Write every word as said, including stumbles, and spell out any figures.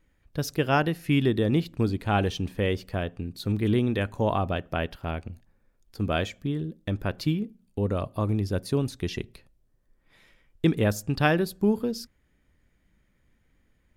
dass gerade viele der nicht musikalischen Fähigkeiten zum Gelingen der Chorarbeit beitragen, zum Beispiel Empathie oder Organisationsgeschick. Im ersten Teil des Buches